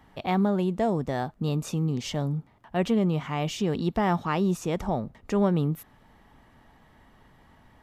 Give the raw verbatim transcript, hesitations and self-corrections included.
Emily Doe 的年轻女生，而这个女孩是有一半华裔血统，中文名字